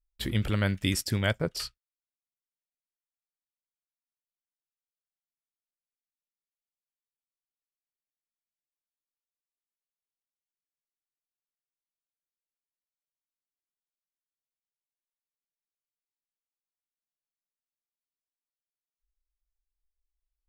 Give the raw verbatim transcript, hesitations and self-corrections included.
to implement these two methods.